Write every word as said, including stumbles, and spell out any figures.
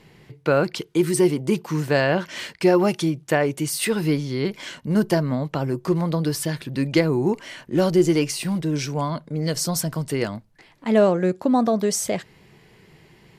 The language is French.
Époque, et vous avez découvert que Awa Keïta était surveillé, notamment par le commandant de cercle de Gao, lors des élections de juin mille neuf cent cinquante et un. Alors, le commandant de cercle